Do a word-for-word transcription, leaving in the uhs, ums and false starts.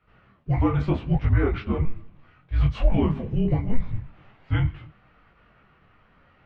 Und wann ist das Rote Meer entstanden? Diese Zuläufe oben und unten sind